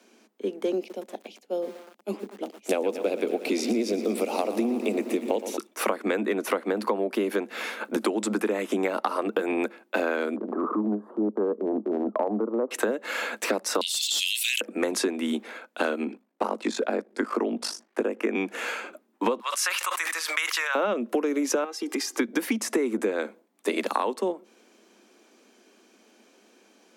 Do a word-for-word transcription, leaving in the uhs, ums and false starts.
Ik denk dat dat echt wel een goed plan is. Ja, wat we hebben ook gezien is een, een verharding in het debat. Het fragment, in het fragment kwam ook even de doodsbedreigingen aan een groenschepen uh, in, in Anderlecht. Hè. Het gaat zelfs zover mensen die um, paaltjes uit de grond trekken. Wat, wat zegt dat? Dit is een beetje ah, een polarisatie. Het is de, de fiets tegen de, tegen de auto.